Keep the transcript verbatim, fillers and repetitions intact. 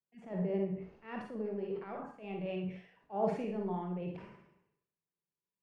have been absolutely outstanding all season long. They